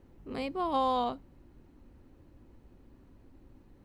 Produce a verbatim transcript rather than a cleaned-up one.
ไม่พอ